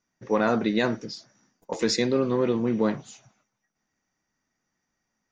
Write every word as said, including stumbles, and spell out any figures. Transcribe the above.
temporadas brillantes, ofreciendo unos números muy buenos.